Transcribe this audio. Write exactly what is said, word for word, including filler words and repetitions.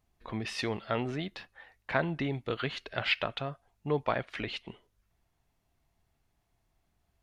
Kommission ansieht, kann dem Berichterstatter nur beipflichten.